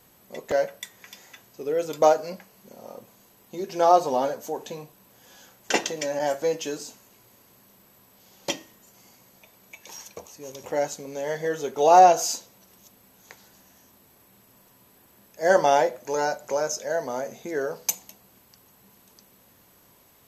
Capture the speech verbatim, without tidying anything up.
Okay, so there is a button, uh, huge nozzle on it, fourteen, fourteen and a half inches. See on the Craftsman there. Here's a glass Aramite, gla glass Aramite here.